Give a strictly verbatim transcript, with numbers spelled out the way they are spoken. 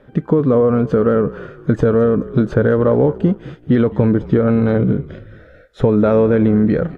lavaron el cerebro, el cerebro, el cerebro a Bucky y lo convirtió en el soldado del invierno.